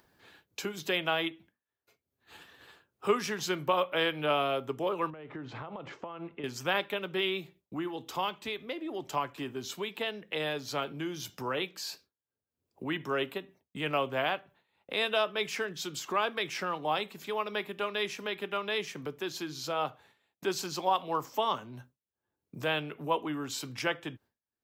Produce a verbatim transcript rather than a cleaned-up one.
Tuesday night, Hoosiers and, and uh, the Boilermakers. How much fun is that going to be? We will talk to you. Maybe we'll talk to you this weekend as uh, news breaks. We break it. You know that. And uh, make sure and subscribe. Make sure and like. If you want to make a donation, make a donation. But this is uh, this is a lot more fun than what we were subjected to.